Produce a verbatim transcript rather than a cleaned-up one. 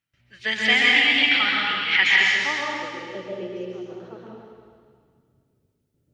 The Zambian economy has historically been based on the cotton